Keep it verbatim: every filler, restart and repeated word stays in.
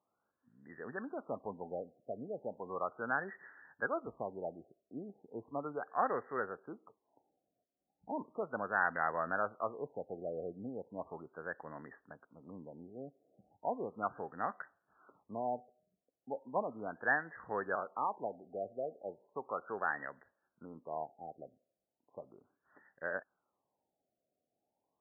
ugye minden szempontból, tehát minden szempontból racionális, de gazdaságilag is, is, és már ugye arról szól ez a cikk, kezdem az ábrával, mert az, az összefoglalja, hogy miért nyafog itt az Economist, meg, meg minden izé. Azért nyafognak, mert van egy ilyen trend, hogy az átlag gazdag az sokkal soványabb, mint az átlag szegény.